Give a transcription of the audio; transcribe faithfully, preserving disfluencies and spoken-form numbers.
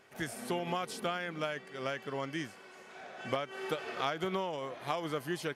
It is so much time like like Rwandese, but I don't know how is the future.